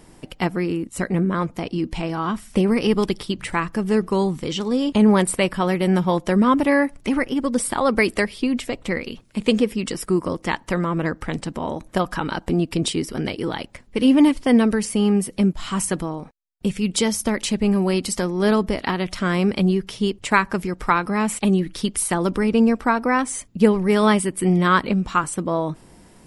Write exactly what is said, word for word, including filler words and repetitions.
Like every certain amount that you pay off, they were able to keep track of their goal visually. And once they colored in the whole thermometer, they were able to celebrate their huge victory. I think if you just Google debt thermometer printable, they'll come up and you can choose one that you like. But even if the number seems impossible, if you just start chipping away just a little bit at a time and you keep track of your progress and you keep celebrating your progress, you'll realize it's not impossible.